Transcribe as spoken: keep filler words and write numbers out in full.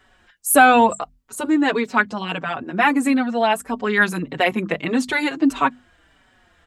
So something that we've talked a lot about in the magazine over the last couple of years, and I think the industry has been talking